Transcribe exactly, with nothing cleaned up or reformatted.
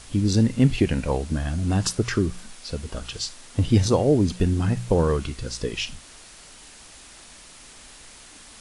"He was an impudent old man, and that's the truth," said the Duchess, "and he has always been my thorough detestation."